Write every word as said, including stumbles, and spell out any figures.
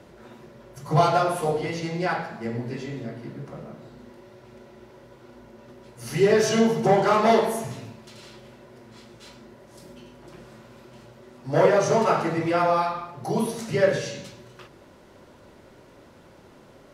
Wkładał sobie ziemniaki, jemu te ziemniaki wypadały. Wierzył w Boga mocy. Moja żona, kiedy miała guz w piersi,